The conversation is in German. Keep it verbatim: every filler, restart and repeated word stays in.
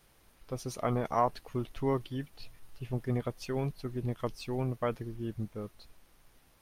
Dass es eine Art Kultur gibt, die von Generation zu Generation weitergegeben wird.